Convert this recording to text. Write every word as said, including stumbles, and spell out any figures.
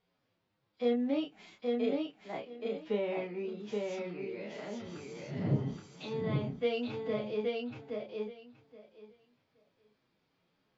It makes it, it makes like it very very serious, and I think and that I it think that it